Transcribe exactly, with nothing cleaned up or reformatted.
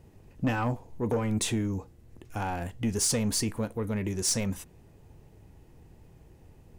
Now we're going to uh, do the same sequence. We're going to do the same thing.